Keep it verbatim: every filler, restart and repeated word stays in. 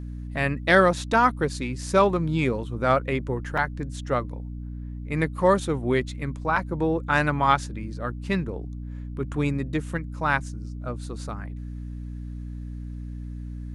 An aristocracy seldom yields without a protracted struggle, in the course of which implacable animosities are kindled between the different classes of society.